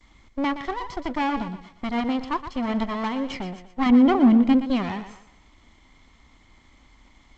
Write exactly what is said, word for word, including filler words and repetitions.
Now come into the garden, that I may talk to you under the lime trees, where no one can hear us."